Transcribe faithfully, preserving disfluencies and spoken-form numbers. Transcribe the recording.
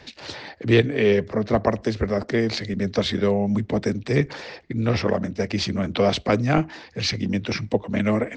Bien, eh, por otra parte, es verdad que el seguimiento ha sido muy potente, no solamente aquí, sino en toda España. El seguimiento es un poco menor